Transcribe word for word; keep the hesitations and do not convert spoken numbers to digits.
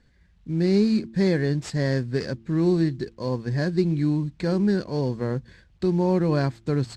My parents have approved of having you come over tomorrow after school.